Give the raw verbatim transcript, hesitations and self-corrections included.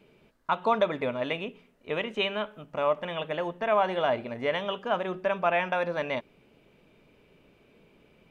Accountability വേണം. അല്ലെങ്കിൽ ഇവർ ചെയ്യുന്ന പ്രവർത്തനങ്ങൾക്കെല്ലാം ഉത്തരവാദികളായിരിക്കണം. ജനങ്ങൾക്ക് അവർ ഉത്തരം പറയേണ്ടവർ തന്നെയാണ്.